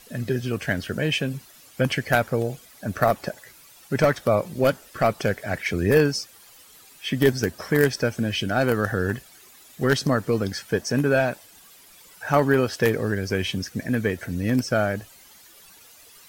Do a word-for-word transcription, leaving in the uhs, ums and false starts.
and digital transformation, venture capital, and prop tech. We talked about what prop tech actually is. She gives the clearest definition I've ever heard, where smart buildings fits into that, how real estate organizations can innovate from the inside,